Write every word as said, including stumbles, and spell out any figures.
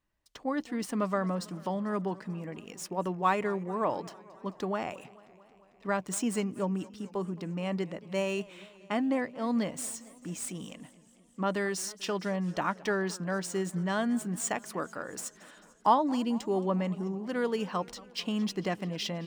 tore through some of our most vulnerable communities while the wider world looked away. Throughout the season, you'll meet people who demanded that they and their illness be seen. Mothers, children, doctors, nurses, nuns, and sex workers, all leading to a woman who literally helped change the definition